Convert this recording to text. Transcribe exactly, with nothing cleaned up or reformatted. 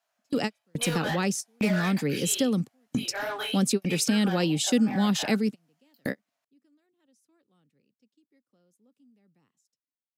to experts about why sorting laundry is still important. Once you understand why you shouldn't wash everything